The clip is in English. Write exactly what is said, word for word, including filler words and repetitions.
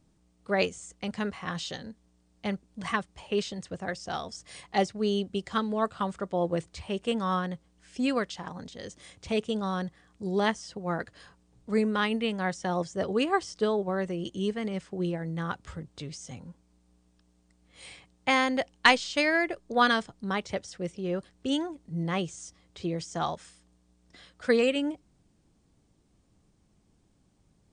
grace and compassion and have patience with ourselves as we become more comfortable with taking on fewer challenges, taking on less work, reminding ourselves that we are still worthy even if we are not producing. And I shared one of my tips with you, being nice to yourself, creating